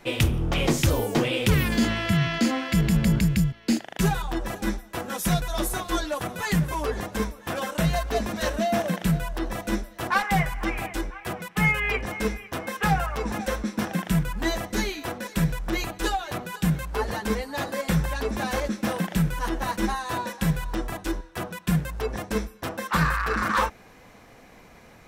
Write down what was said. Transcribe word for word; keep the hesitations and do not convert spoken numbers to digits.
Eso es. Nosotros somos los Pitbull, los reyes del perreo. Alexis, Neti, Víctor, a la nena le encanta esto.